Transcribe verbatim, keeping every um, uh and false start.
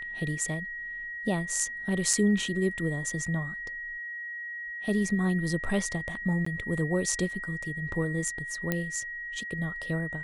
Hetty said. Yes, I'd as soon she lived with us as not. Hetty's mind was oppressed at that moment with a worse difficulty than poor Lisbeth's ways. She could not care about